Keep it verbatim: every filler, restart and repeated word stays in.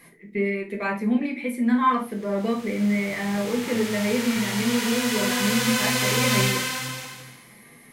ت- تبعتيهم لي بحيث ان انا اعرف في الدرجات، لان انا قلت للي هيبني نعمله جروب ولا نعمله مش عارفه ايه هي